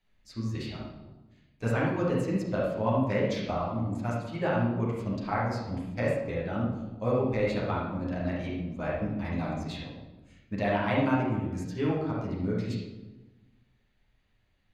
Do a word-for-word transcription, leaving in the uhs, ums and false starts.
zu sichern. Das Angebot der Zinsplattform Weltsparen umfasst viele Angebote von Tages- und Festgeldern europäischer Banken mit einer E U-weiten Einlagensicherung. Mit einer einmaligen Registrierung habt ihr die Möglichkeit,